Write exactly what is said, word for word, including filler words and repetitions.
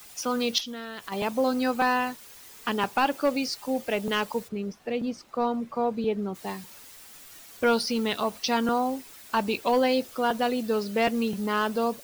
Slnečná a Jabloňová a na parkovisku pred nákupným strediskom Coop Jednota. Prosíme občanov, aby olej vkladali do zberných nádob